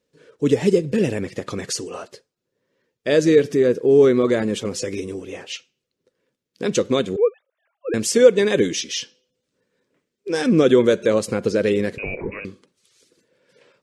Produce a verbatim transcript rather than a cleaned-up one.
hogy a hegyek beleremegtek, ha megszólalt. Ezért élt oly magányosan a szegény óriás. Nem csak nagy volt, hanem szörnyen erős is. Nem nagyon vette hasznát az erejének.